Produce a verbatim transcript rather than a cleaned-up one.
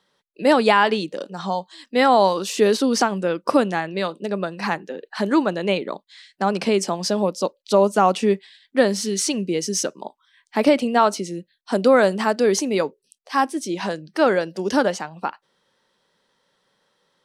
没有压力的，然后没有学术上的困难，没有那个门槛的很入门的内容，然后你可以从生活周周遭去认识性别是什么，还可以听到其实很多人他对于性别有他自己很个人独特的想法。